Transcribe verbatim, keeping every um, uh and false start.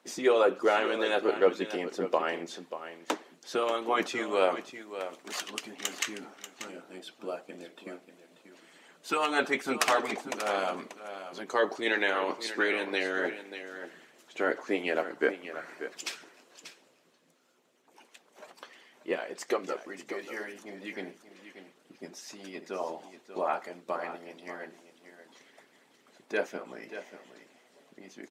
You see all that grime in there? That's what rubs against and binds. So I'm going to, uh, let's look in here too. Yeah, nice black in there too. So I'm going to take some carbon, um, some carb cleaner now, spray it in there, and start cleaning it up a bit. Yeah, it's gummed up really good here. You can, you can, you can see it's all black and binding in here, and definitely, definitely needs to be